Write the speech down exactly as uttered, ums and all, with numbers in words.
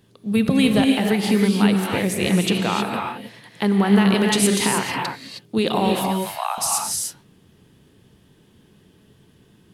We believe that every human life bears the image of God, and when that image is attacked, we all feel lost.